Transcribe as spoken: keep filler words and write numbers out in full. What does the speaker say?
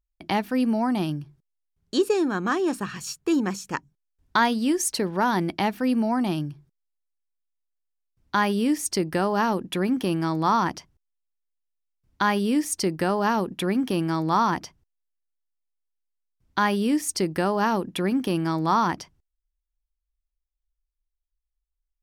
every morning. 以前は毎朝走っていました。I used to run every morning. I used to go out drinking a lot. I used to go out drinking a lot. I used to go out drinking a lot.